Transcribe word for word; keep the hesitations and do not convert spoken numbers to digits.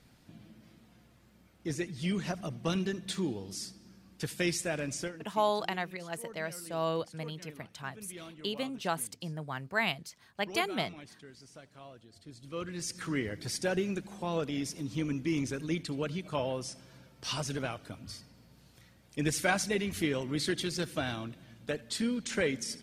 is that you have abundant tools to face that uncertainty. Whole, and I've realised that there are so many different types, even just in the one brand, like Roy Denman. Baumeister is a psychologist who's devoted his career to studying the qualities in human beings that lead to what he calls positive outcomes. In this fascinating field, researchers have found that two traits